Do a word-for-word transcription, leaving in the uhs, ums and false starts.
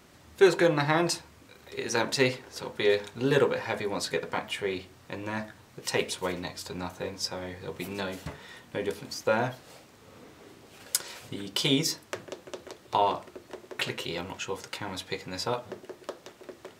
Feels good in the hand. It is empty, so it'll be a little bit heavy once I get the battery in there. The tapes weigh next to nothing, so there'll be no, no difference there. The keys are clicky. I'm not sure if the camera's picking this up.